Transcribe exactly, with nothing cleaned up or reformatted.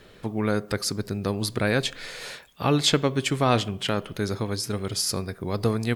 w ogóle tak sobie ten dom uzbrajać, ale trzeba być uważnym, trzeba tutaj zachować zdrowy rozsądek. Ładow- nie,